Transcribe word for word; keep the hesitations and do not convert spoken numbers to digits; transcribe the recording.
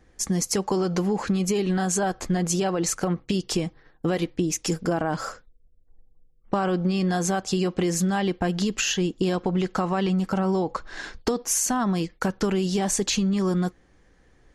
около двух недель назад на Дьявольском пике в Арипийских горах. Пару дней назад ее признали погибшей и опубликовали некролог, тот самый, который я сочинила на